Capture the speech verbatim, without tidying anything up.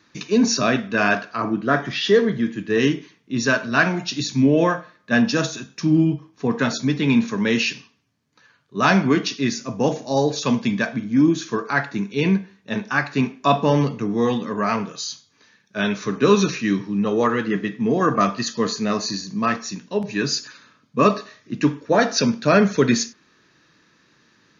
The insight that I would like to share with you today is that language is more than just a tool for transmitting information. Language is above all something that we use for acting in and acting upon the world around us. And for those of you who know already a bit more about discourse analysis, it might seem obvious, but it took quite some time for this